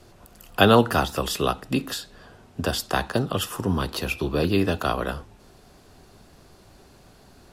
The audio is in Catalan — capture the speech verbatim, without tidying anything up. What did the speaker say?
En el cas dels làctics, destaquen els formatges d'ovella i de cabra.